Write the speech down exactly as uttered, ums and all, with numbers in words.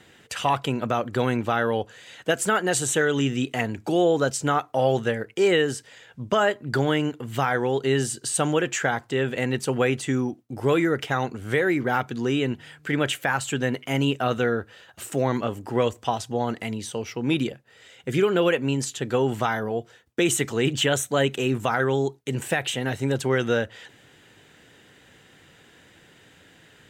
talking about going viral. That's not necessarily the end goal. That's not all there is, but going viral is somewhat attractive, and it's a way to grow your account very rapidly and pretty much faster than any other form of growth possible on any social media. If you don't know what it means to go viral, basically just like a viral infection, I think that's where the